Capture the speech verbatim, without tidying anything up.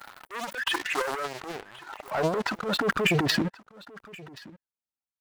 If you are wrongdoing, I'm not a person of prejudice.